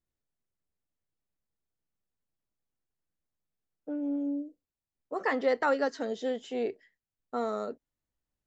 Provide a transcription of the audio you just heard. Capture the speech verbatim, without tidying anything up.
嗯，我感觉到一个城市去，呃，